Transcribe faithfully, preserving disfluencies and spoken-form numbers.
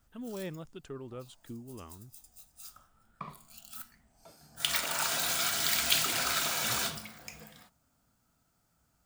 Come away and let the turtle doves coo alone.